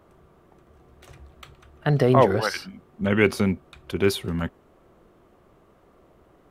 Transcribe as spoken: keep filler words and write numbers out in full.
And dangerous. Oh, wait. Maybe it's into this room.